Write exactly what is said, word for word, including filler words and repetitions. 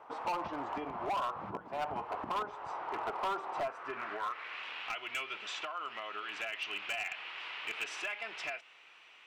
those functions didn't work, for example, if the first if the first test didn't work, I would know that the starter motor is actually bad. If the second test